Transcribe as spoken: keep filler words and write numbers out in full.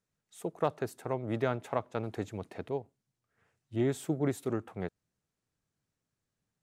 소크라테스처럼 위대한 철학자는 되지 못해도 예수 그리스도를 통해